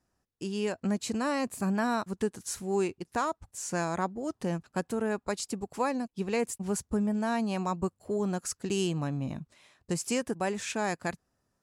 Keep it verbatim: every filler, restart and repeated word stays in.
И начинается она, вот этот свой этап с работы, которая почти буквально является воспоминанием об иконах с клеймами. То есть это большая картина,